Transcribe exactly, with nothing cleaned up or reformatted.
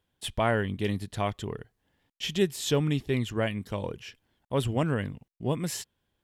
inspiring getting to talk to her. She did so many things right in college. I was wondering, what mistakes